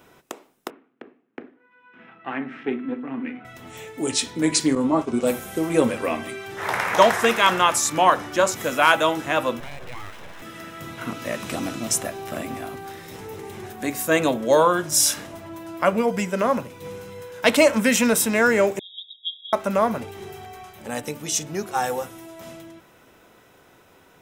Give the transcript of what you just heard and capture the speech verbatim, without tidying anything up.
I'm fake Mitt Romney. Which makes me remarkably like the real Mitt Romney. Don't think I'm not smart just because I don't have a... Oh, dadgummit, what's that thing? Uh, big thing of words? I will be the nominee. I can't envision a scenario not the nominee. And I think we should nuke Iowa.